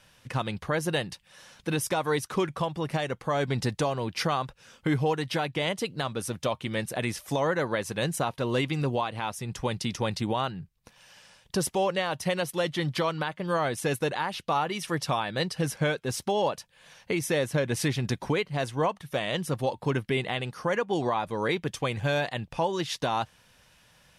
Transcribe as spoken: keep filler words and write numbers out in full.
becoming president. The discoveries could complicate a probe into Donald Trump, who hoarded gigantic numbers of documents at his Florida residence after leaving the White House in twenty twenty-one. To sport now, tennis legend John McEnroe says that Ash Barty's retirement has hurt the sport. He says her decision to quit has robbed fans of what could have been an incredible rivalry between her and Polish star